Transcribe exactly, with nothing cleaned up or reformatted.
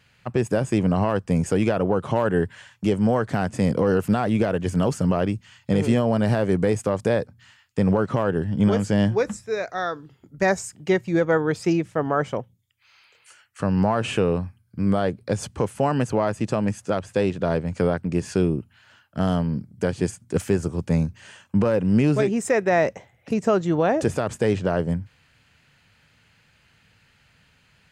That's even a hard thing. So you got to work harder, give more content, or if not, you got to just know somebody. And mm-hmm. if you don't want to have it based off that, then work harder. You know what's, what I'm saying? What's the um, best gift you ever received from Marshall? From Marshall, like as performance-wise, he told me to stop stage diving because I can get sued. Um, that's just a physical thing. But music... Wait, he said that... He told you what? To stop stage diving.